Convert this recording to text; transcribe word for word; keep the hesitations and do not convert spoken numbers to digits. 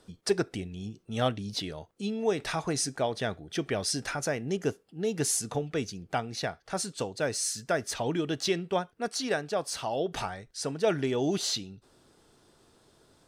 这个点你你要理解哦，因为它会是高价股，就表示它在那个那个时空背景当下，它是走在时代潮流的尖端。那既然叫潮牌，什么叫流行？